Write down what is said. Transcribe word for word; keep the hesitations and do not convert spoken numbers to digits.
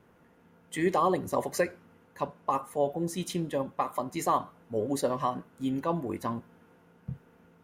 主打零售服飾及百貨公司簽賬百分之三無上限現金回贈